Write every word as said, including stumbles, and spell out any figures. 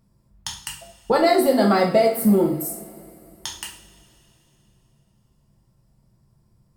Wednesday na my birth month.